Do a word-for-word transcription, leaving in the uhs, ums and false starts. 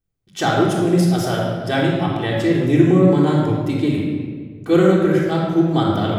चारूच मनीस आसात, जाणीं आपल्याचेर निर्मळ मनान भक्ती केली. कर्ण कृष्णाक खूब मानतालो.